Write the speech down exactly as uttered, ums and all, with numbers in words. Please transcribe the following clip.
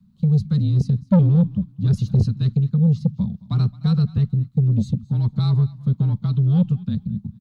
que uma experiência piloto de assistência técnica municipal. Para cada técnico que o município colocava, foi colocado um outro técnico.